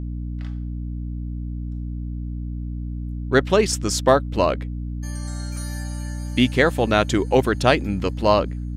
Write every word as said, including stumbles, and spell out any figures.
Replace the spark plug. Be careful not to over-tighten the plug.